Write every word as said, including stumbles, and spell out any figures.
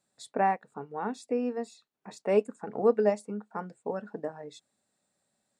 Sprake fan moarnstivens as teken fan oerbelêsting fan de foarige deis.